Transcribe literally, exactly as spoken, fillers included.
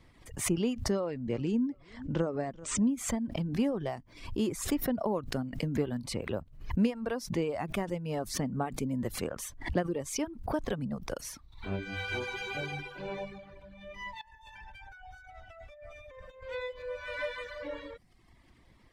Silito en violín, Robert Smithson en viola y Stephen Orton en violonchelo. Miembros de Academy of Saint Martin in the Fields. La duración, cuatro minutos.